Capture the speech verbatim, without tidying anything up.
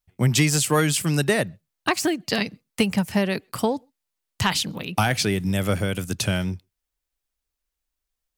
when Jesus rose from the dead. I actually don't think I've heard it called Passion Week. I actually had never heard of the term